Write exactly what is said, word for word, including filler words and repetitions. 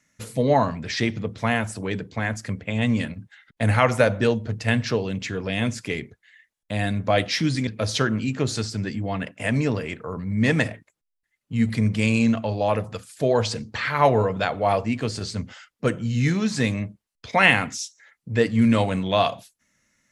form, the shape of the plants, the way the plants companion, and how does that build potential into your landscape? And by choosing a certain ecosystem that you want to emulate or mimic, you can gain a lot of the force and power of that wild ecosystem, but using plants that you know and love.